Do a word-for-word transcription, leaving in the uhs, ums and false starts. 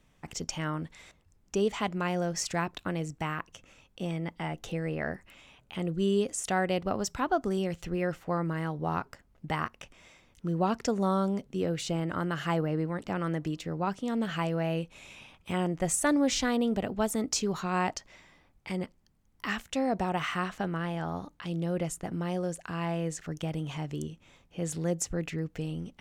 back to town. Dave had Milo strapped on his back in a carrier, and we started what was probably a three or four mile walk back. We walked along the ocean on the highway. We weren't down on the beach. We were walking on the highway, and the sun was shining, but it wasn't too hot. And after about a half a mile, I noticed that Milo's eyes were getting heavy. His lids were drooping,